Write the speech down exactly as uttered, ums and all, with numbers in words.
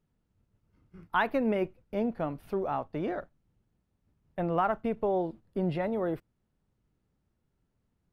I can make income throughout the year. And a lot of people in January